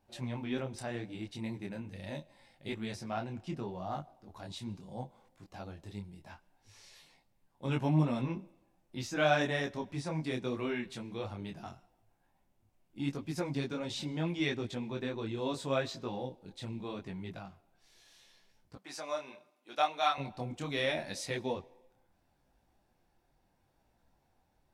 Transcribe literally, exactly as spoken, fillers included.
청년부 여름 사역이 진행되는데 이를 위해서 많은 기도와 또 관심도 부탁을 드립니다. 오늘 본문은 이스라엘의 도피성 제도를 증거합니다. 이 도피성 제도는 신명기에도 증거되고 여호수아에서도 증거됩니다. 도피성은 요단강 동쪽에 세 곳,